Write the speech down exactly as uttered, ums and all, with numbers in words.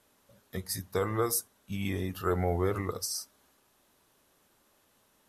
excitarlas y removerlas .